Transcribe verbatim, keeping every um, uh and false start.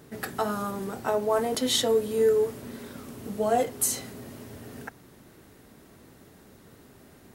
Um, I wanted to show you what